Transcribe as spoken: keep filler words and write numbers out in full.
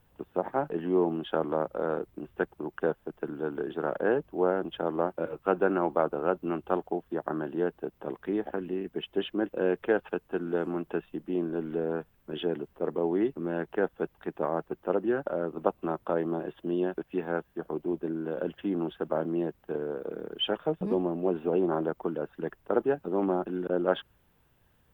الصحة. اليوم إن شاء الله نستكمل كافة الإجراءات، وإن شاء الله غدا أو بعد غد ننطلقوا في عمليات التلقيح اللي باش تشمل كافة المنتسبين للمجال التربوي مع كافة قطاعات التربية. ضبطنا قائمة اسمية فيها في حدود ألفين وسبعمائة شخص، هذوما موزعين على كل أسلاك التربية. هذوما الأشخاص